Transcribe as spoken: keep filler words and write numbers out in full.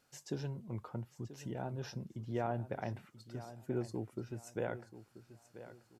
buddhistischen und konfuzianischen Idealen beeinflusstes philosophisches Werk.